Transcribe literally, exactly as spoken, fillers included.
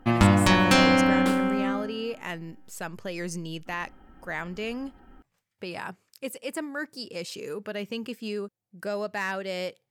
And it's like Seth is grounded in reality, and some players need that grounding. But yeah, it's it's a murky issue. But I think if you go about it